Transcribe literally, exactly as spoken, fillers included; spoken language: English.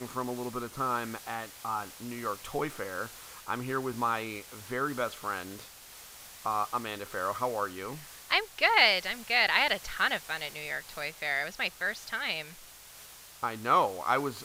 from a little bit of time at uh, New York Toy Fair. I'm here with my very best friend, uh, Amanda Farrow. How are you? I'm good. I'm good. I had a ton of fun at New York Toy Fair. It was my first time. I know. I was